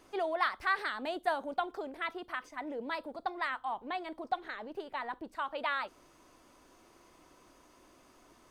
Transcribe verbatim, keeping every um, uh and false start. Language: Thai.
ไม่รู้ล่ะถ้าหาไม่เจอคุณต้องคืนค่าที่พักฉันหรือไม่คุณก็ต้องลาออกไม่งั้นคุณต้องหาวิธีการรับผิดชอบให้ได้